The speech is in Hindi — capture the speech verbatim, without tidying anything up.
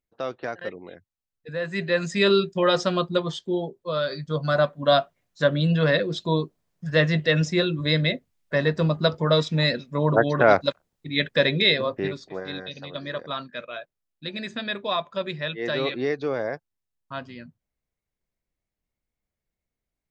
बताओ क्या करूं मैं। रेजिडेंशियल थोड़ा सा मतलब उसको अ, जो हमारा पूरा जमीन जो है उसको रेजिडेंशियल वे में पहले तो मतलब थोड़ा उसमें रोड वोड अच्छा मतलब क्रिएट करेंगे और फिर ठीक, उसको सेल मैं करने का समझ मेरा गया। प्लान कर रहा है। लेकिन इसमें मेरे को आपका भी हेल्प ये जो चाहिए। ये जो है, हाँ जी हाँ।